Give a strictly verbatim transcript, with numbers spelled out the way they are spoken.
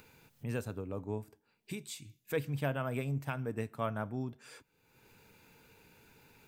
میرزا اسدالله گفت هیچی، فکر میکردم اگه این تن بدهکار نبود